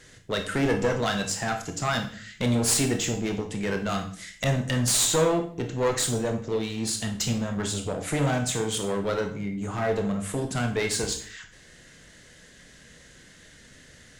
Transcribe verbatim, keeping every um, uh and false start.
Like create a deadline that's half the time, and you'll see that you'll be able to get it done. And and so it works with employees and team members as well, freelancers, or whether you, you hire them on a full-time basis.